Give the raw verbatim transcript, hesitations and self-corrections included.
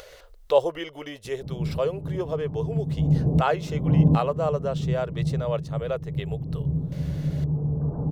তহবিলগুলি যেহেতু স্বয়ংক্রিয়ভাবে বহুমুখী, তাই সেগুলি আলাদা আলাদা শেয়ার বেছে নেওয়ার ঝামেলা থেকে মুক্ত।